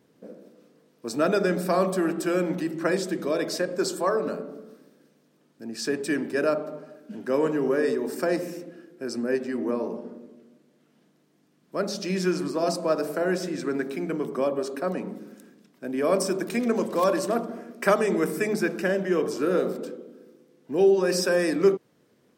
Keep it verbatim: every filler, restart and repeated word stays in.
Was none of them found to return and give praise to God except this foreigner? Then he said to him, get up and go on your way. Your faith has made you well. Once Jesus was asked by the Pharisees when the kingdom of God was coming. And he answered, the kingdom of God is not coming with things that can be observed. Nor will they say, look,